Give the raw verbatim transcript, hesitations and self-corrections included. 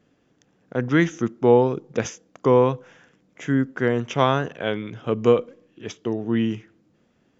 Andre Filipe Desker Chew Kheng Chuan and Herbert Eleuterio